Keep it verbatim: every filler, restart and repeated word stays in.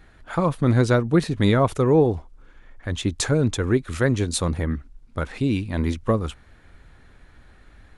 Halfman has outwitted me after all." And she turned to wreak vengeance on him, but he and his brothers